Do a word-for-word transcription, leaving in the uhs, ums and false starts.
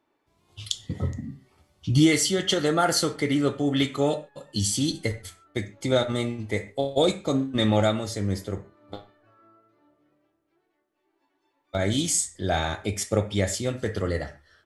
dieciocho de marzo, querido público, y sí, efectivamente, hoy conmemoramos en nuestro país la expropiación petrolera.